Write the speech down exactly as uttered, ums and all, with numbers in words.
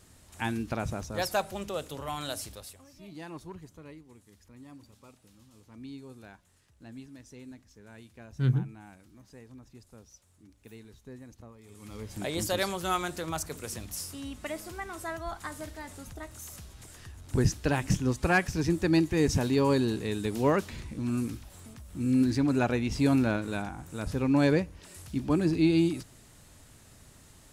Antrazazas. Ya está a punto de turrón la situación. Sí, ya nos urge estar ahí porque extrañamos aparte, ¿no? A los amigos, la, la misma escena que se da ahí cada semana, uh-huh. no sé, son unas fiestas increíbles. Ustedes ya han estado ahí alguna vez. Ahí estaremos nuevamente más que presentes. Y presúmenos algo acerca de tus tracks. Pues tracks, los tracks, recientemente salió el, el The Work, un, un, hicimos la reedición, la, la, la cero nueve, y bueno, y, y